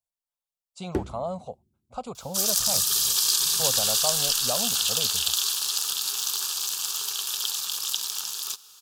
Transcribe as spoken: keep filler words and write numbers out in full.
进入长安后，他就成为了太子，坐在了当年杨勇的位置上。